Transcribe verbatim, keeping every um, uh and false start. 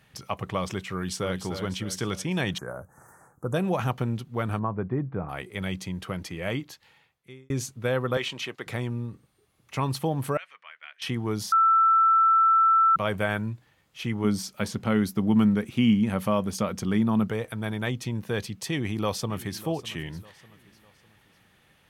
upper-class literary circles so, when she was still so. a teenager. But then what happened when her mother did die in eighteen twenty-eight is their relationship became transformed forever by that. She was, by then, she was, I suppose, the woman that he, her father, started to lean on a bit. And then in eighteen thirty-two, he lost some of his fortune.